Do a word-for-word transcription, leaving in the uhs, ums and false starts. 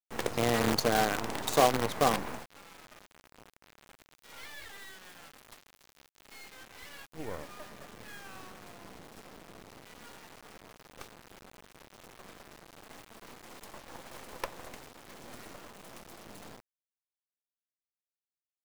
and uh, solving this problem.